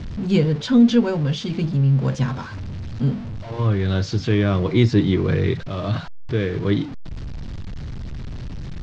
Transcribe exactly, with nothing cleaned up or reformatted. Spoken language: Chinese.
也称之为我们是一个移民国家吧。嗯。哦，原来是这样，我一直以为呃，对我以。